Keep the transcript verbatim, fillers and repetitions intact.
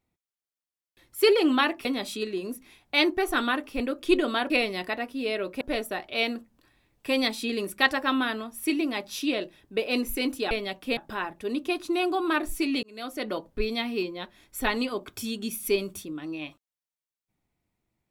Siling mar Kenya shillings en pesa mar kendo kido mar Kenya kata kiero pesa en Kenya shillings. Kata kamano siling achiel be en senti ya Kenya par. To nikech nengo mar siling ne osedok piny ahinya, sani ok ti gi senti mang'eny.